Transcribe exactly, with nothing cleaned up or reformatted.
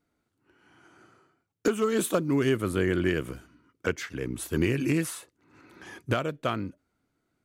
So ist dat nur ewe se lewe. Et schlimmste Neel is, dat et dann